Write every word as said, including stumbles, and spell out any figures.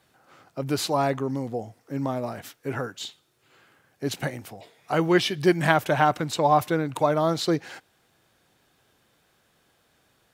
of the slag removal in my life. It hurts. It's painful. I wish it didn't have to happen so often, and quite honestly,